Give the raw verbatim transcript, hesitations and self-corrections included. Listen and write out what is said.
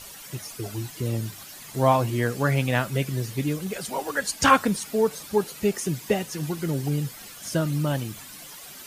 It's the weekend. We're all here. We're hanging out, making this video. And guess what? We're just talking sports, sports picks and bets, and we're going to win some money.